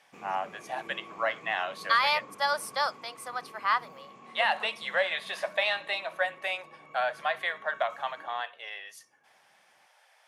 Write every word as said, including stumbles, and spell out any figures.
uh, that's happening right now. So I am so stoked. Thanks so much for having me. Yeah, thank you. Right, it's just a fan thing, a friend thing. Uh, so my favorite part about Comic-Con is